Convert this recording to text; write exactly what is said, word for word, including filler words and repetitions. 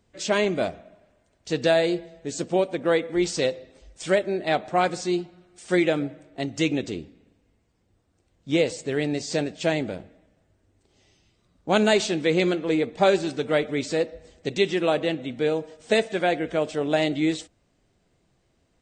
chamber today who support the Great Reset threaten our privacy, freedom and dignity. Yes, they're in this Senate chamber. One nation vehemently opposes the Great Reset, the Digital Identity Bill, theft of agricultural land use,